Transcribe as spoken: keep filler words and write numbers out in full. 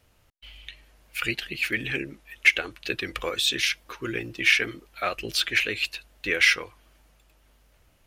Friedrich Wilhelm entstammte dem preußisch-kurländischen Adelsgeschlecht Derschau.